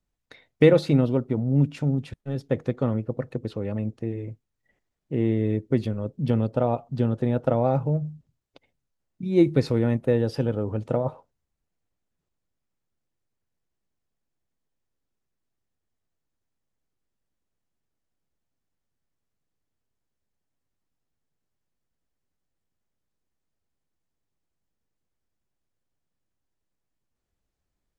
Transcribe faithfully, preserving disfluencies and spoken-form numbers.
pero sí nos golpeó mucho, mucho en el aspecto económico porque pues obviamente eh, pues yo no, yo no, traba- yo no tenía trabajo y pues obviamente a ella se le redujo el trabajo.